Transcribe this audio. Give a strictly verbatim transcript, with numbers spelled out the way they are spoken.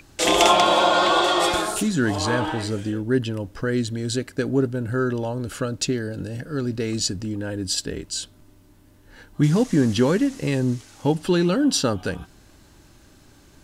These are examples of the original praise music that would have been heard along the frontier in the early days of the United States. We hope you enjoyed it and hopefully learned something.